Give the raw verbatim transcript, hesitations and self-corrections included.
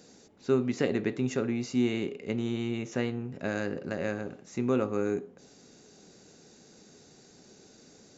so beside the betting shop do you see any sign uh like a symbol of a